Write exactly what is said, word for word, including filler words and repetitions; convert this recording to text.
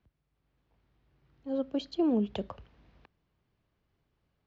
запусти мультик